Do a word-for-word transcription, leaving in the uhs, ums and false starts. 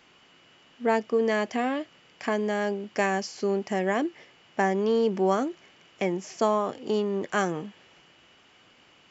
Ragunathar Kanagasuntheram Bani Buang and Saw Ean Ang